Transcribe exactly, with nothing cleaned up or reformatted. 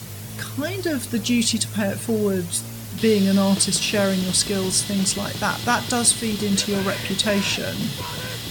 kind of the duty to pay it forward, being an artist, sharing your skills, things like that, that does feed into your reputation.